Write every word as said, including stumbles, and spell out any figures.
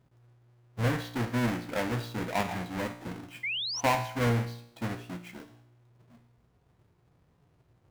Most of these are listed on his webpage, Crossroads to the Future.